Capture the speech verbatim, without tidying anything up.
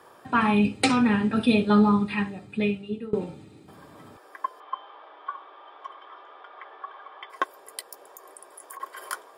ไปเท่านั้นโอเคเราลองทำแบบเพลงนี้ดู